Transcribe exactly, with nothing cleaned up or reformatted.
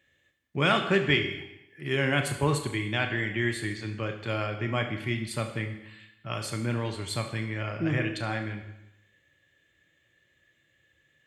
Well, could be. They're not supposed to be, not during deer season, but uh, they might be feeding something, uh, some minerals or something uh, ahead of Mhm. time, and